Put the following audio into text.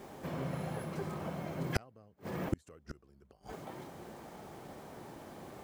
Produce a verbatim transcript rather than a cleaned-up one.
How about we start dribbling the ball?